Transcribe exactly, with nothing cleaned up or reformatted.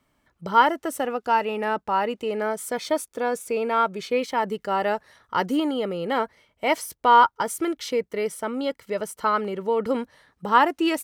भारतसर्वकारेण पारितेन सशस्त्र सेना विशेषाधिकार अधिनियमेन एफ़्स्पा अस्मिन् क्षेत्रे सम्यक् व्यवस्थां निर्वोढुं भारतीयस्तरे